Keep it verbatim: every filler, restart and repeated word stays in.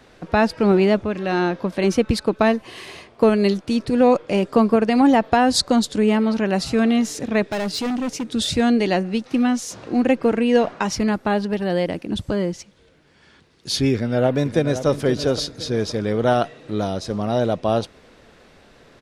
La paz promovida por la Conferencia Episcopal con el título eh, Concordemos la paz, construyamos relaciones, reparación, restitución de las víctimas, un recorrido hacia una paz verdadera. ¿Qué nos puede decir? Sí, generalmente en estas fechas se celebra la Semana de la Paz